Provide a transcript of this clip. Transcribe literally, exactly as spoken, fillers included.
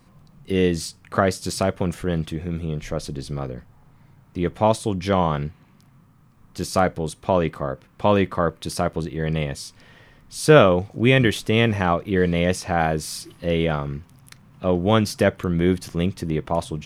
is Christ's disciple and friend to whom he entrusted his mother. The Apostle John disciples Polycarp. Polycarp disciples Irenaeus. So we understand how Irenaeus has a um, a one-step removed link to the Apostle